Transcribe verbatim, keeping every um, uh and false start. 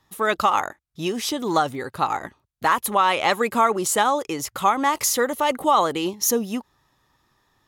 for a car. You should love your car. That's why every car we sell is CarMax certified quality, so you